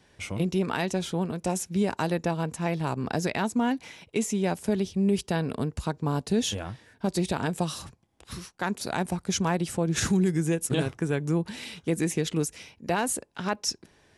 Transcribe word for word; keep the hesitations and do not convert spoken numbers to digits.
Schon? In dem Alter schon und dass wir alle daran teilhaben. Also erstmal ist sie ja völlig nüchtern und pragmatisch, ja. Hat sich da einfach ganz einfach geschmeidig vor die Schule gesetzt und ja. hat gesagt, so, jetzt ist hier Schluss. Das hat